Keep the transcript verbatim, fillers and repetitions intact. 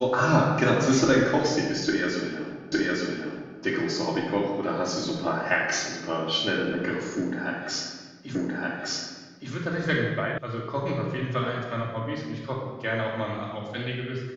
Oh, ah, genau. Das ist so dein Kochstil. Bist du eher so eine, bist du eher so eine, der große Hobbykoch oder hast du so ein paar Hacks, ein paar schnelle, leckere Food-Hacks? Food-Hacks. Ich würde tatsächlich sagen, beide. Also Kochen ist auf jeden Fall eins meiner Hobbys und ich koche gerne auch mal aufwendigeres.